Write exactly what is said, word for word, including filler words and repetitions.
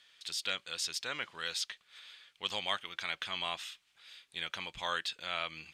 a systemic risk where the whole market would kind of come off, you know, come apart. Um,